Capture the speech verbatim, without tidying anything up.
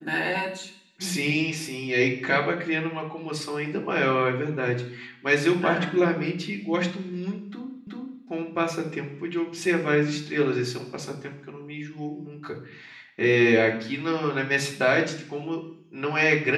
Net. Sim, sim, e aí acaba criando uma comoção ainda maior, é verdade. Mas eu É. particularmente gosto muito, como passatempo, de observar as estrelas. Esse é um passatempo que eu não me enjoo nunca. É, aqui no- na minha cidade, como não é grande,